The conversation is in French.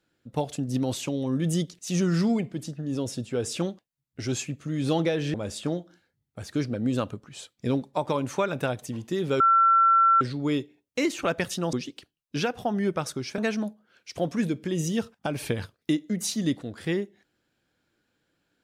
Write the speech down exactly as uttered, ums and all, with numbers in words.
porte une dimension ludique. Si je joue une petite mise en situation, je suis plus engagé en formation parce que je m'amuse un peu plus. Et donc, encore une fois, l'interactivité va jouer et sur la pertinence logique. J'apprends mieux parce que je fais engagement. Je prends plus de plaisir à le faire. Et utile et concret,